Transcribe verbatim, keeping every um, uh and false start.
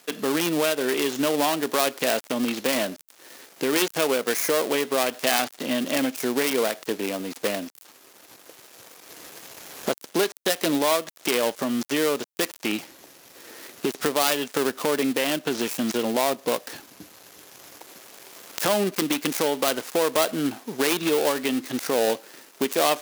that marine weather is no longer broadcast on these bands. There is, however, shortwave broadcast and amateur radio activity on these bands. A split-second log scale from zero to sixty is provided for recording band positions in a logbook. Tone can be controlled by the four-button radio organ control, which offers